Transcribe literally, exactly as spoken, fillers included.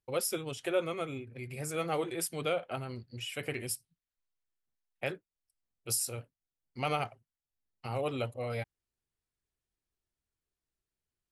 بس المشكله ان انا ال- الجهاز اللي انا هقول اسمه ده انا مش فاكر اسمه. حلو. بس ما انا هقول لك اه يعني.